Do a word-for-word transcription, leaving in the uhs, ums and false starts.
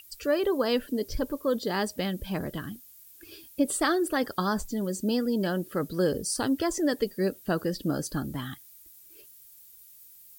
strayed away from the typical jazz band paradigm. It sounds like Austin was mainly known for blues, so I'm guessing that the group focused most on that.